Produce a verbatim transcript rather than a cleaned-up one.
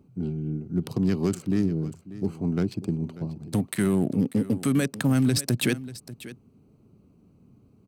Le, le premier reflet euh, au fond de l'œil, c'était mon trois. Oui. Donc euh, on, on peut mettre quand même la statuette